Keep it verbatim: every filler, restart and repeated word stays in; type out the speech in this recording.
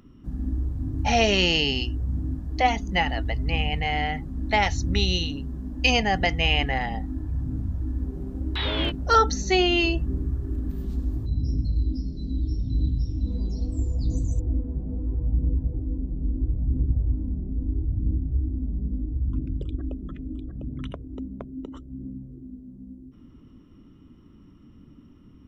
Hey, that's not a banana. That's me in a banana. Oopsie.